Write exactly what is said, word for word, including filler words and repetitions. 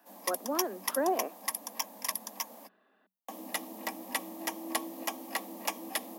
What one, pray?